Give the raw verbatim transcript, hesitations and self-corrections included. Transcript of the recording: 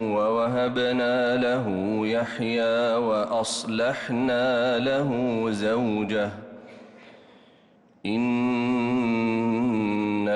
ووهبنا له يحيى وأصلحنا له زوجه إن